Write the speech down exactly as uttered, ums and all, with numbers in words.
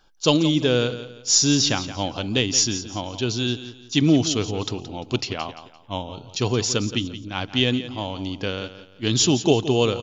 中医的思想哦很类似哦，就是金木水火土哦不调哦就会生病，哪边哦你的元素过多了